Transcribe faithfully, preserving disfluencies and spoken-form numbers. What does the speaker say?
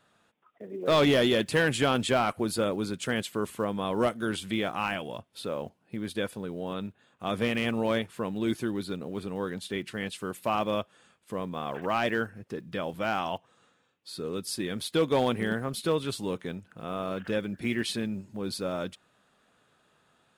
Oh yeah, yeah. Terrence Jean-Jacques was uh, was a transfer from uh, Rutgers via Iowa, so he was definitely one. Uh, Van Anroy from Luther was an was an Oregon State transfer. Fava from uh, Rider at Del Val. So let's see. I'm still going here. I'm still just looking. Uh, Devin Peterson was uh,